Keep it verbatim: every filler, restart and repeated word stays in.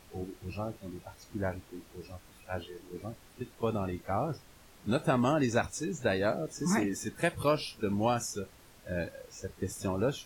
aux, aux gens qui ont des particularités, aux gens plus fragiles, aux gens qui ne fitent pas dans les cases, notamment les artistes d'ailleurs. Tu sais, ouais. c'est, c'est très proche de moi, ça, euh, cette question-là. Je,